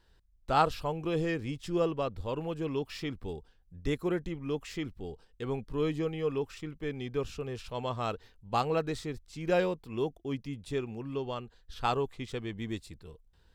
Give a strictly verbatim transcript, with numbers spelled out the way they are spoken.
তাঁর সংগ্রহে রিচ্যুয়াল বা ধর্মজ লোকশিল্প, ডেকোরেটিভ লোকশিল্প এবং প্রয়োজনীয় লোকশিল্পের নিদর্শনের সমাহার বাংলাদেশের চিরায়ত লোকঐতিহ্যের মূল্যবান স্মারক হিসেবে বিবেচিত